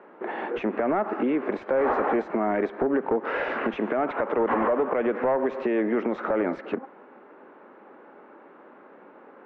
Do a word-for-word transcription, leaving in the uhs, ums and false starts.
чемпионат и представить, соответственно, республику на чемпионате, который в этом году пройдет в августе в Южно-Сахалинске.